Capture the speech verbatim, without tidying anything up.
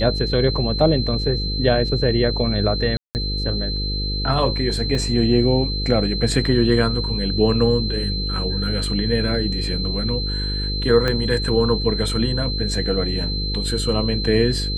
accesorios como tal, entonces ya eso sería con el A T M especialmente. Ah, ok, o sea que si yo llego, claro, yo pensé que yo llegando con el bono de, a una gasolinera y diciendo, bueno, quiero redimir este bono por gasolina, pensé que lo harían. Entonces solamente es